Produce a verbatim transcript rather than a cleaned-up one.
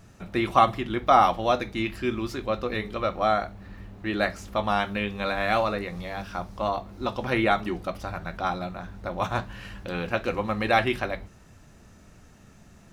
ตีความผิดหรือเปล่าเพราะว่าตะกี้คือรู้สึกว่าตัวเองก็แบบว่ารีแลกซ์ประมาณนึงแล้วอะไรอย่างเงี้ยครับก็เราก็พยายามอยู่กับสถานการณ์แล้วนะแต่ว่าเออถ้าเกิดว่ามันไม่ได้ที่คาแรค